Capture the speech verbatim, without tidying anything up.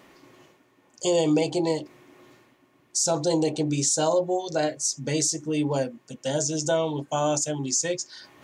and then making it something that can be sellable. That's basically what Bethesda's done with Fallout seventy-six.